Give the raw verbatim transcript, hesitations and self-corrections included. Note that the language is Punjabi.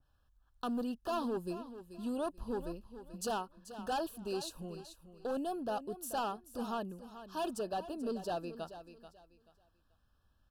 ਅਮਰੀਕਾ ਹੋਵੇ, ਯੂਰਪ ਹੋਵੇ ਜਾਂ ਗਲਫ ਦੇਸ਼ ਹੋਣ, ਓਣਮ ਦਾ ਉਤਸ਼ਾਹ ਤੁਹਾਨੂੰ ਹਰ ਜਗ੍ਹਾ ਤੇ ਮਿਲ ਜਾਵੇਗਾ।